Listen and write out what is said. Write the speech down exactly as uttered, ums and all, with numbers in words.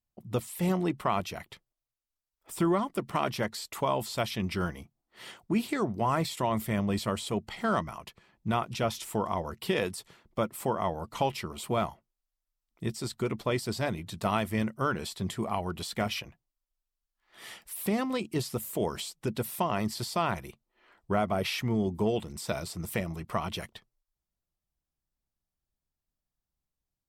The Family Project. Throughout the project's twelve-session journey, we hear why strong families are so paramount, not just for our kids, but for our culture as well. It's as good a place as any to dive in earnest into our discussion. Family is the force that defines society, Rabbi Shmuel Golden says in The Family Project.